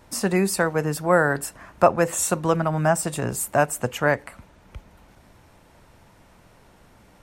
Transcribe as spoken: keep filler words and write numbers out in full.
Seduce her with his words, but with subliminal messages. That's the trick.